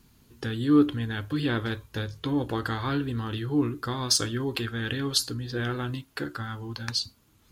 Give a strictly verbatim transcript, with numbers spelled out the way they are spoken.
Jõudmine põhjavette toob aga halvimal juhul kaasa joogivee reostumise elanike kaevudes.